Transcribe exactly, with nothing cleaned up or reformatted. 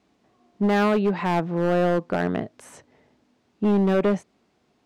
Now you have royal garments. You notice